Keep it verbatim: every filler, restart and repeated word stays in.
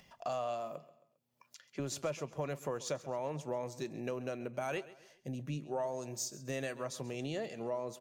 Uh, he was a special opponent for Seth Rollins. Rollins didn't know nothing about it, and he beat Rollins then at WrestleMania, and Rollins